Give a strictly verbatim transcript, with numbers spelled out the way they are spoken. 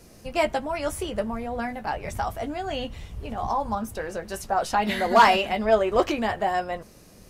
you get, the more you'll see, the more you'll learn about yourself. And really, you know, all monsters are just about shining the light and really looking at them and